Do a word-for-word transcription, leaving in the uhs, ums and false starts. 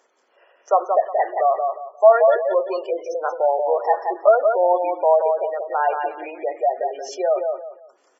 From September, foreigners working in Singapore will have to earn more before they can apply to green visa this year.